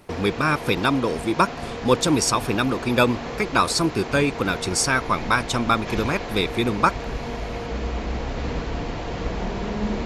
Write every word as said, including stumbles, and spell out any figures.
mười ba phẩy năm độ Vĩ Bắc, một trăm mười sáu phẩy năm độ Kinh Đông, cách đảo Song Tử Tây quần đảo Trường Sa khoảng ba trăm ba mươi ki lô mét về phía đông bắc.